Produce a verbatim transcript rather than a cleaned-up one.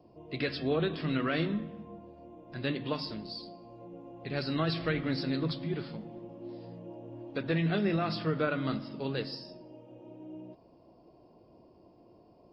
It gets watered from the rain, and then it blossoms. It has a nice fragrance and it looks beautiful. But then it only lasts for about a month or less.